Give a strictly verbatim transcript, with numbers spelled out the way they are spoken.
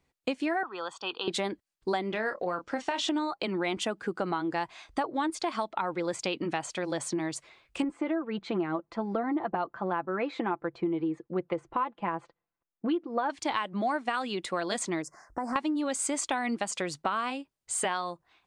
If you're a real estate agent, lender, or professional in Rancho Cucamonga that wants to help our real estate investor listeners, consider reaching out to learn about collaboration opportunities with this podcast. We'd love to add more value to our listeners by having you assist our investors buy, sell,